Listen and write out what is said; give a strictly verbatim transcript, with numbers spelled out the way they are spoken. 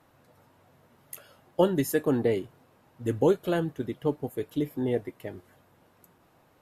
On the second day, the boy climbed to the top of a cliff near the camp.